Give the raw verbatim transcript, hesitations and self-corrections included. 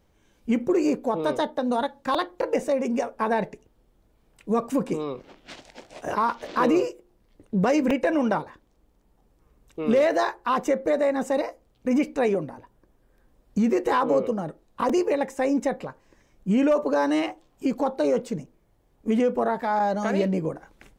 ఇప్పుడు ఈ కొత్త చట్టం ద్వారా కలెక్టర్ డిసైడింగ్ అథారిటీ వక్ఫ్కి అది బై రిటర్న్ ఉండాలి, లేదా ఆ చెప్పేదైనా సరే రిజిస్టర్ అయ్యి ఉండాలి. ఇది తేబోతున్నారు. అది వీళ్ళకి సహించట్లా. ఈలోపుగానే ఈ కొత్తవి వచ్చినాయి, విజయపుర ఇవన్నీ కూడా.